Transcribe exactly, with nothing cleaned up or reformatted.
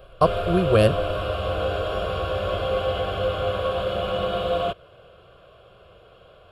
Up we went.